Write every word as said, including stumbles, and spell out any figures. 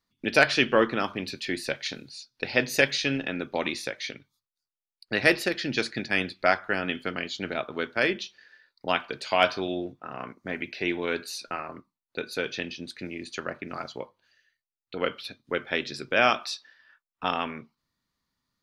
It's actually broken up into two sections, the head section and the body section. The head section just contains background information about the web page, like the title, um, maybe keywords um, that search engines can use to recognize what the web, web page is about. Um,